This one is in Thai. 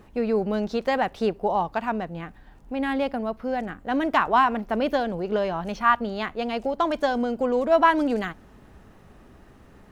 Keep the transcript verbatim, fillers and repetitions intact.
อยู่ๆมึงคิดจะแบบถีบกูออกก็ทำแบบเนี้ยไม่น่าเรียกกันว่าเพื่อนอะแล้วมันกะว่ามันจะไม่เจอหนูอีกเลยเหรอในชาตินี้อะยังไงกูต้องไปเจอมึงกูรู้ด้วยบ้านมึงอยู่ไหน